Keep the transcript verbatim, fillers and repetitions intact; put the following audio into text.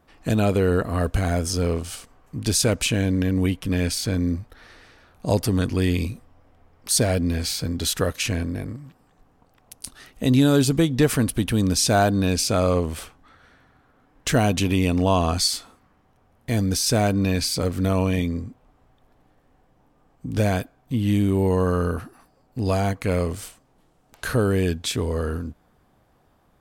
and other are paths of deception and weakness and ultimately sadness and destruction. And, and you know, there's a big difference between the sadness of tragedy and loss and the sadness of knowing that your lack of courage or